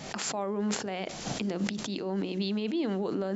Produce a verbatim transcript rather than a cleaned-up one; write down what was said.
a four room flat in a B T O maybe maybe in Woodlands